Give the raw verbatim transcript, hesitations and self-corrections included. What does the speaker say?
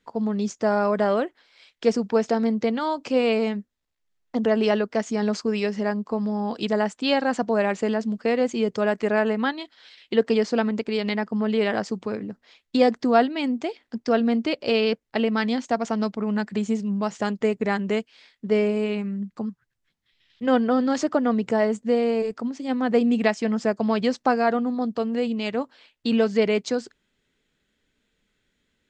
comunista orador, que supuestamente no, que en realidad lo que hacían los judíos eran como ir a las tierras, apoderarse de las mujeres y de toda la tierra de Alemania, y lo que ellos solamente querían era como liberar a su pueblo. Y actualmente, actualmente eh, Alemania está pasando por una crisis bastante grande de, mm, ¿cómo? No, no, no es económica, es de, ¿cómo se llama? De inmigración. O sea, como ellos pagaron un montón de dinero y los derechos